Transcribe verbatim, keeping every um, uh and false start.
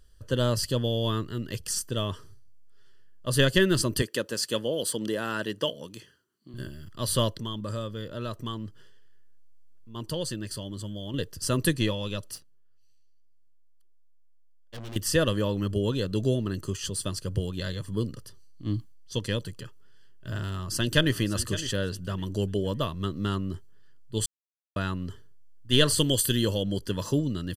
Att det där ska vara en, en extra... Alltså jag kan ju nästan tycka att det ska vara som det är idag. Mm. Eh, alltså att man behöver... Eller att man... Man tar sin examen som vanligt. Sen tycker jag att... Är man intresserad av jag med båge, då går man en kurs hos Svenska Bågjägarförbundet. Mm. Så kan jag tycka. Eh, sen kan det ju finnas kurser det... där man går båda. Men, men då ska en... Dels så måste du ju ha motivationen